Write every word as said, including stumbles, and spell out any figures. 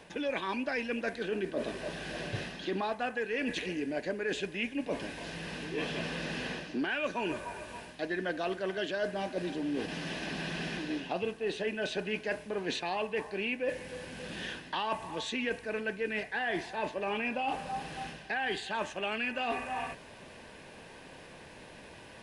फिर राम दा इलम दा किसी नहीं पता कि मादा दे रेम च की है। मैं क्या मेरे सदीक नूं पता है, मैं विखाऊना अज जी मैं गल कर लगा शायद ना कभी सुनी हो। हजरत सैयदना सदीक अकबर विसाल दे करीब है, आप वसीयत करन लगे ने ऐ हिस्सा फलाने दा, ऐ हिस्सा फलाने दा।